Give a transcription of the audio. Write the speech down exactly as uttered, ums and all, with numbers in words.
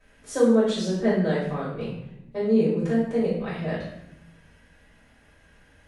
So much as a penknife on me, and you with that thing in my head.